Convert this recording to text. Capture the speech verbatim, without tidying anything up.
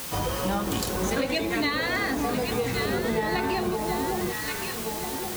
No. Salagyan mo na. Salagyan mo na. Salagyan mo na.